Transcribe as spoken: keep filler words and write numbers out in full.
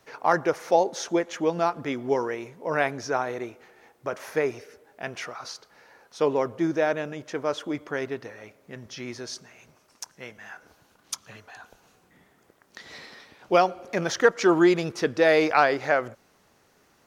Our default switch will not be worry or anxiety, but faith and trust. So Lord, do that in each of us, we pray today. In Jesus' name, amen. Amen. Well, in the scripture reading today, I have